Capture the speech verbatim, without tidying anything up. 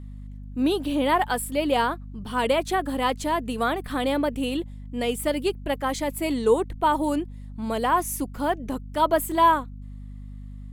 मी घेणार असलेल्या भाड्याच्या घराच्या दिवाणखाण्यामधील नैसर्गिक प्रकाशाचे लोट पाहून मला सुखद धक्का बसला.